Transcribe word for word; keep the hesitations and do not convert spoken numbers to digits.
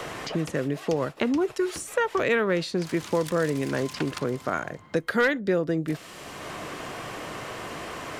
nineteen seventy-four and went through several iterations before burning in nineteen twenty-five. The current building before